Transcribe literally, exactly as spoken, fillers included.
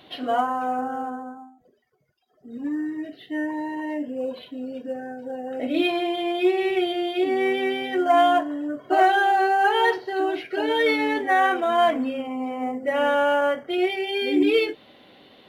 Слава царевичи говорила, пастушка на монета ты не